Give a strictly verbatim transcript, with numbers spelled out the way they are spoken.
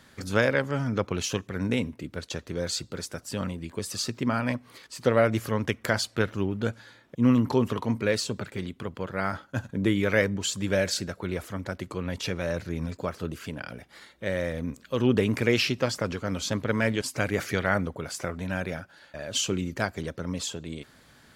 Zverev, dopo le sorprendenti per certi versi prestazioni di queste settimane, si troverà di fronte Casper Ruud in un incontro complesso perché gli proporrà dei rebus diversi da quelli affrontati con Etcheverry nel quarto di finale. Eh, Ruud è in crescita, sta giocando sempre meglio, sta riaffiorando quella straordinaria eh, solidità che gli ha permesso di